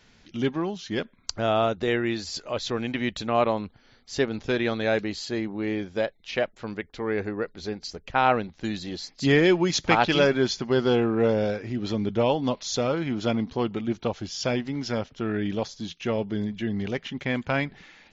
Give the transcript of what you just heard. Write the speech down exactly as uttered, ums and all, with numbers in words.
Liberals, yep. Uh, there is, I saw an interview tonight on seven thirty on the A B C with that chap from Victoria who represents the car enthusiasts. Yeah, we speculated party. as to whether uh, he was on the dole. Not so. He was unemployed but lived off his savings after he lost his job in, during the election campaign.